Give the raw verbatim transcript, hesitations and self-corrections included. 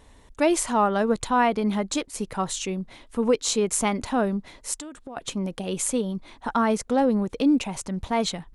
Grace Harlow, attired in her gypsy costume, for which she had sent home, stood watching the gay scene, her eyes glowing with interest and pleasure.